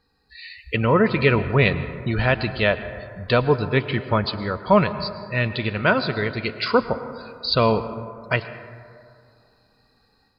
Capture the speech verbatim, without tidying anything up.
In order to get a win, you had to get double the victory points of your opponents, and to get a massacre, you have to get triple. So I